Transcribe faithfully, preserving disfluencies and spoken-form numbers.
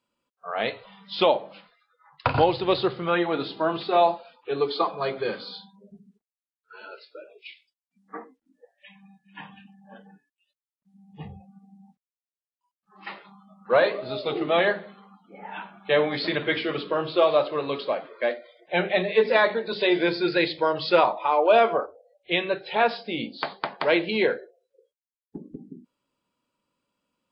All right? So, most of us are familiar with a sperm cell. It looks something like this. That's better. Right? Does this look familiar? Yeah. Okay, when we've seen a picture of a sperm cell, that's what it looks like. Okay? And, and it's accurate to say this is a sperm cell. However, in the testes, right here,